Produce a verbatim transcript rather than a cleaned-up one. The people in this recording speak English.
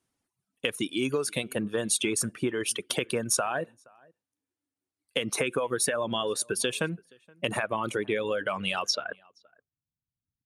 if the Eagles can convince Jason Peters to kick inside and take over Seumalo's position and have Andre Dillard on the outside.